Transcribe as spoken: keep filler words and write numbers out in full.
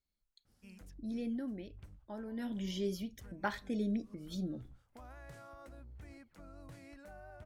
Il est nommé en l'honneur du jésuite Barthélemy Vimont.